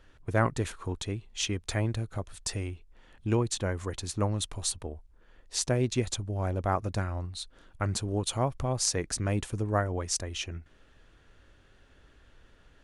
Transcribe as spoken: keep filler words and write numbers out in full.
Without difficulty, she obtained her cup of tea, loitered over it as long as possible, stayed yet a while about the downs, and towards half-past six made for the railway station.